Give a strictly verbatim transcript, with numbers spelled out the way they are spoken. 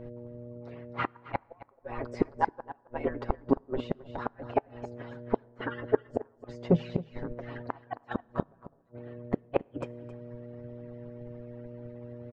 Back to the Elevator Talk Michelle podcast. Time for us to share